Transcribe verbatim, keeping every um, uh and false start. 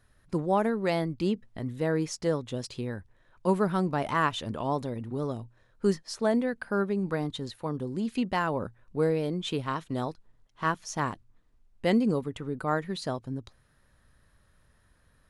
The water ran deep and very still just here, overhung by ash and alder and willow, whose slender curving branches formed a leafy bower wherein she half knelt, half sat, bending over to regard herself in the